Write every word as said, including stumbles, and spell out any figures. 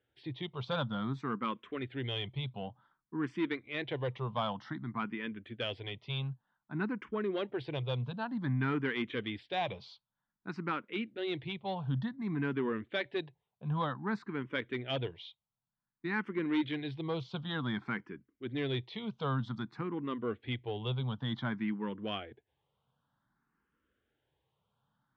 sixty-two percent of those, or about twenty-three million people, were receiving antiretroviral treatment by the end of two thousand eighteen. Another twenty-one percent of them did not even know their H I V status. That's about eight million people who didn't even know they were infected and who are at risk of infecting others. The African region is the most severely affected, with nearly two-thirds of the total number of people living with H I V worldwide.